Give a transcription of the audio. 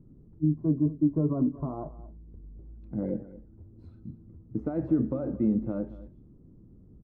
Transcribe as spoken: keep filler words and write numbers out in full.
He said just because I'm hot. Alright. Besides your butt being touched,